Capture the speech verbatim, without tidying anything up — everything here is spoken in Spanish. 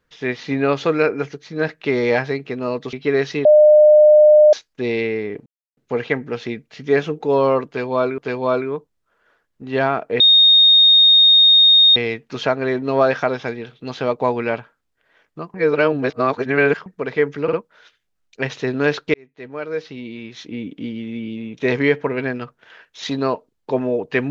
Si, si no son la- las toxinas que hacen que no, ¿qué quiere decir? Este, por ejemplo, si, si tienes un corte o algo, o algo, ya eh, eh, tu sangre no va a dejar de salir, no se va a coagular, ¿no? Que dura un mes, ¿no? Por ejemplo, este, no es que te muerdes y, y, y te desvives por veneno, sino como te